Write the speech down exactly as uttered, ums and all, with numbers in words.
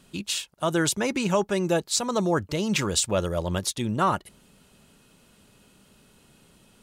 each. Others may be hoping that some of the more dangerous weather elements do not